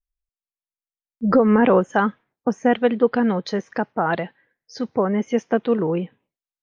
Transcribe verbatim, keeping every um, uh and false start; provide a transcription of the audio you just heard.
Gomma Rosa, osserva il duca Noce scappare, suppone sia stato lui.